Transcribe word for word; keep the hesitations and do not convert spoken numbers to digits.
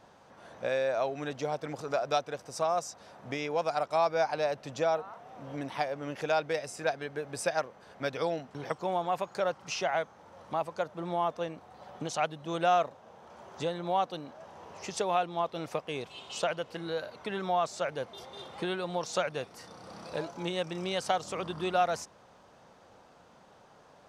أو من الجهات ذات الاختصاص بوضع رقابة على التجار من من خلال بيع السلع بسعر مدعوم. الحكومة ما فكرت بالشعب، ما فكرت بالمواطن. نصعد الدولار، زين المواطن شو سوى هالمواطن الفقير؟ صعدت كل المواد، صعدت كل الأمور، صعدت مئة بالمئة صار صعود الدولار.